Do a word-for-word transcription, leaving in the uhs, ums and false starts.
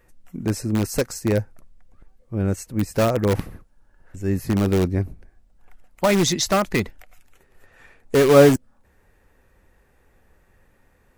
This is my sixth year when I st- we started off as the A C Midlothian. Why was it started? It was